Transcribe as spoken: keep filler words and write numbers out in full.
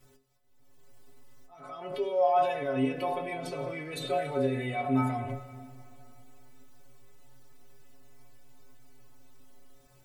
हाँ, काम तो आ जाएगा ये तो, कभी मतलब कभी वेस्ट तो नहीं हो जाएगा ये अपना काम।